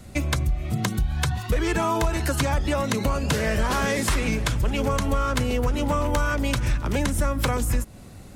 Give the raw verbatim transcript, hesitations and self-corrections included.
Baby, don't worry, cause you're the only one that I see. When you want, want me, when you want, want me, I'm in San Francisco.